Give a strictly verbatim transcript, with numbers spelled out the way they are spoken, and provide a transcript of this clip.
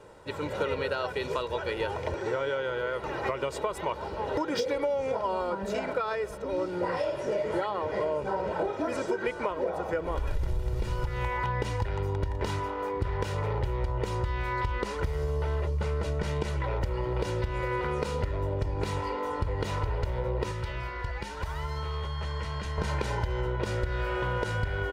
Die fünf Kilometer auf jeden Fall Rocke hier. Ja, ja, ja, ja, weil das Spaß macht. Gute Stimmung, äh, Teamgeist und ja, äh, ein bisschen publik machen unsere Firma.